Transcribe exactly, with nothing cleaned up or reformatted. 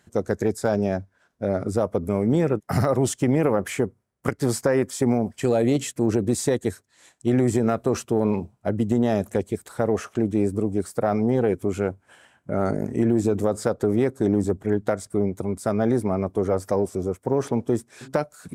как отрицание э, западного мира. Русский мир вообще противостоит всему человечеству уже без всяких иллюзий на то, что он объединяет каких-то хороших людей из других стран мира. Это уже э, иллюзия двадцатого века, иллюзия пролетарского интернационализма, она тоже осталась уже в прошлом. То есть так